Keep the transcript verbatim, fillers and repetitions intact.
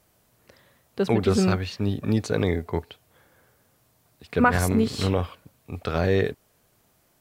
Das oh, das habe ich nie, nie zu Ende geguckt. Ich glaube, wir haben nicht. nur noch drei